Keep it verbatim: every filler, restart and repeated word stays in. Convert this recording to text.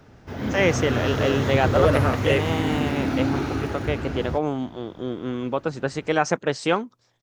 Sí, sí, el, el, el de gato Pero lo que bueno, ajá. eh, tiene es un poquito que, que tiene como un, un, un- un botoncito así que le hace presión